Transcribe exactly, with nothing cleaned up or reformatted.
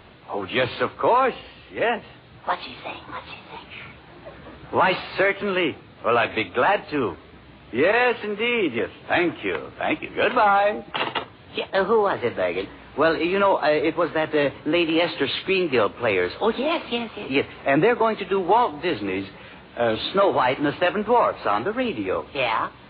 Oh, yes, of course. Yes. What's he saying? What's he saying? Why, certainly. Well, I'd be glad to. Yes, indeed. Yes. Thank you. Thank you. Goodbye. Yeah, uh, who was it, Baggett? Well, you know, uh, it was that uh, Lady Esther Screen Guild players. Oh, yes, yes, yes. Yes, and they're going to do Walt Disney's uh, Snow White and the Seven Dwarfs on the radio. Yeah?